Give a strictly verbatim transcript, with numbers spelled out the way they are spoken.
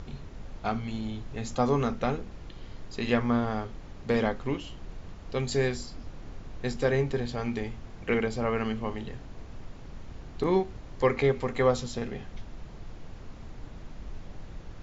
a mi estado natal, se llama Veracruz. Entonces estaría interesante regresar a ver a mi familia. ¿Tú por qué, por qué vas a Serbia?